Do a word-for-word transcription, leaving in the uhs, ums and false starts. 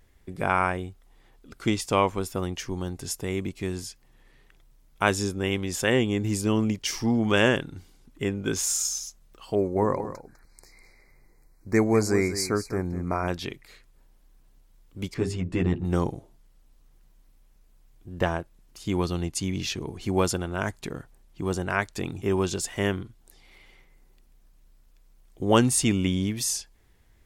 the guy, Kristoff, was telling Truman to stay because, as his name is saying it, he's the only true man in this whole world. There was, there was a, a certain, certain magic because he didn't know that he was on a T V show. He wasn't an actor. He wasn't acting. It was just him. Once he leaves,